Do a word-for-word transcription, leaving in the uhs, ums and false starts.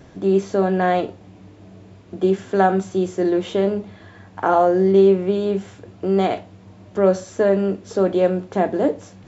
Desonide Difflam C solution, Aleve naproxen sodium tablets.